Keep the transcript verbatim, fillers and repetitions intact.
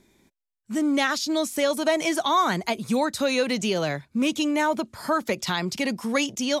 The national sales event is on at your Toyota dealer, making now the perfect time to get a great deal